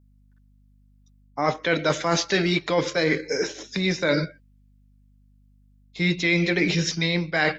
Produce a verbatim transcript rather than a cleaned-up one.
After the first week of the season, he changed his name back